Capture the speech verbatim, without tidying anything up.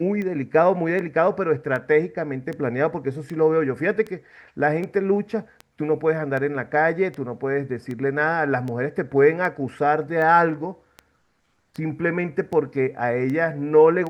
muy delicado, muy delicado, pero estratégicamente planeado, porque eso sí lo veo yo. Fíjate que la gente lucha, tú no puedes andar en la calle, tú no puedes decirle nada, las mujeres te pueden acusar de algo simplemente porque a ellas no les